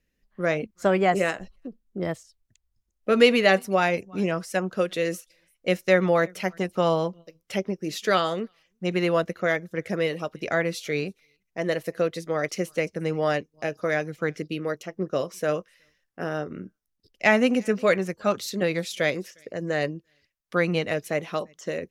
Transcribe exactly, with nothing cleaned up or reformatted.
Right. So yes. Yeah. Yes. But maybe that's why, you know, some coaches, if they're more technical, like technically strong, maybe they want the choreographer to come in and help with the artistry. And then if the coach is more artistic, then they want a choreographer to be more technical. So um, I think it's important as a coach to know your strengths and then bring in outside help to